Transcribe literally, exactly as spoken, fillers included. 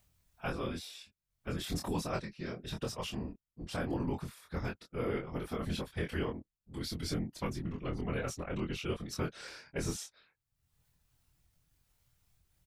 Also ich, also ich finde es großartig hier. Ich habe das auch schon einen kleinen Monolog gehabt, äh, heute veröffentlicht auf Patreon, wo ich so ein bisschen zwanzig Minuten lang so meine ersten Eindrücke schildere von Israel. Es ist